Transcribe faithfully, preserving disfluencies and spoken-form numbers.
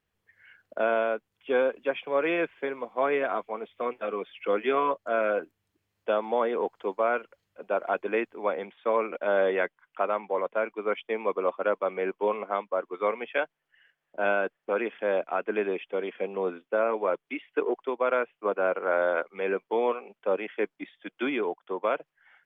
جشنواره فیلم های افغانستان در استرالیا در ماه اکتبر در ادلید و امسال یک قدم بالاتر گذاشتیم و بالاخره به ملبورن هم برگزار میشه. تاریخ ادلیدش تاریخ نوزده و بیست اکتبر است و در ملبورن تاریخ بیست و دو اکتبر